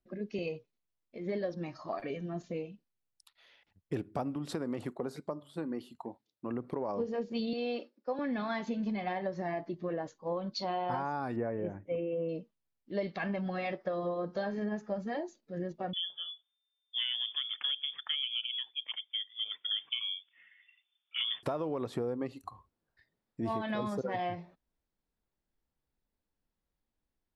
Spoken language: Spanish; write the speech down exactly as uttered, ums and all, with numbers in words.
Creo que es de los mejores, no sé. El pan dulce de México. ¿Cuál es el pan dulce de México? No lo he Pues probado. así, ¿cómo no? Así en general, o sea, tipo las conchas, Ah, ya, ya. este, lo- el pan de muerto, todas esas cosas, pues es pan. ¿Estado o a la Ciudad de México? Y dije, No, ¿cuál no, o será? sea,